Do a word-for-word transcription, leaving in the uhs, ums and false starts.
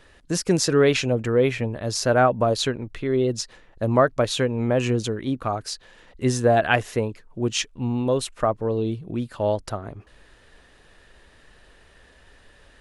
This consideration of duration, as set out by certain periods and marked by certain measures or epochs, is that, I think, which most properly we call time.